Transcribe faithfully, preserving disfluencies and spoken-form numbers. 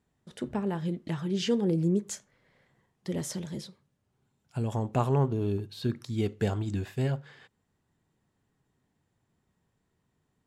Surtout par la, la religion dans les limites de la seule raison. Alors en parlant de ce qui est permis de faire,